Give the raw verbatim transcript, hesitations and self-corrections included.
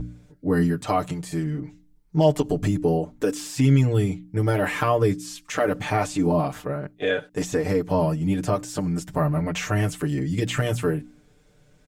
where you're talking to multiple people that seemingly, no matter how they try to pass you off, right? Yeah. They say, hey, Paul, you need to talk to someone in this department. I'm going to transfer you. You get transferred.